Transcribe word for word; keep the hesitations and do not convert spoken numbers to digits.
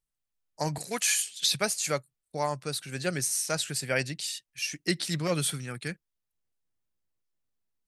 En gros, tu je sais pas si tu vas croire un peu à ce que je vais dire, mais sache que c'est véridique. Je suis équilibreur de souvenirs, ok?